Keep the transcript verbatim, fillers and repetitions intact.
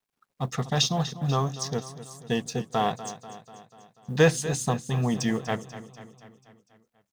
A professional hypnotist stated that this is something we do every